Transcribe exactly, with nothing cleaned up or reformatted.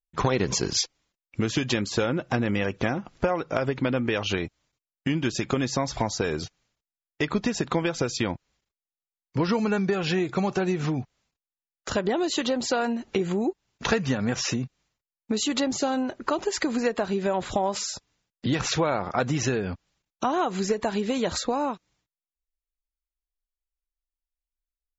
Acquaintances. Monsieur Jameson, un Américain, parle avec Madame Berger, une de ses connaissances françaises. Écoutez cette conversation. Bonjour Madame Berger, comment allez-vous? Très bien Monsieur Jameson, et vous? Très bien, merci. Monsieur Jameson, quand est-ce que vous êtes arrivé en France? Hier soir, à dix heures. Ah, vous êtes arrivé hier soir?